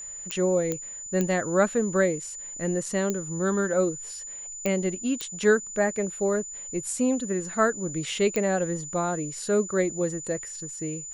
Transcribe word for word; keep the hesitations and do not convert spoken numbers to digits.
joy than that rough embrace and the sound of murmured oaths, and at each jerk back and forth it seemed that his heart would be shaken out of his body, so great was its ecstasy.